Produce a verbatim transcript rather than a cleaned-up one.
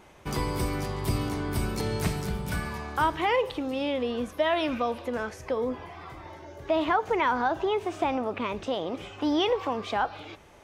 Our parent community is very involved in our school. They help in our healthy and sustainable canteen, the uniform shop,